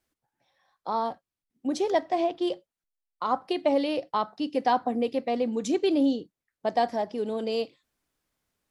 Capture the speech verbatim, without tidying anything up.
अ, मुझे लगता है कि आपके पहले आपकी किताब पढ़ने के पहले मुझे भी नहीं पता था कि उन्होंने